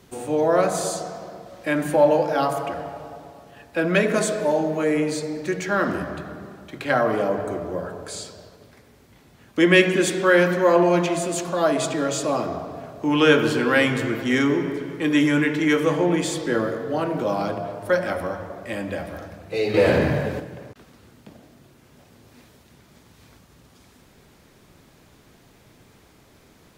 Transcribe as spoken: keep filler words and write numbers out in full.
for us and follow after, and make us always determined to carry out good works. We make this prayer through our Lord Jesus Christ, your Son, who lives and reigns with you in the unity of the Holy Spirit, one God, forever and ever. Amen.